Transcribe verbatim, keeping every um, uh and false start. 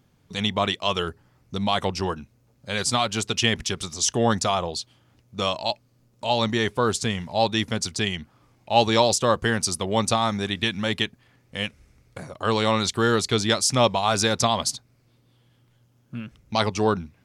anybody other than Michael Jordan. And it's not just the championships, it's the scoring titles, the all, all N B A first team, all defensive team, all the all-star appearances. The one time that he didn't make it and early on in his career is because he got snubbed by Isaiah Thomas. Hmm. Michael Jordan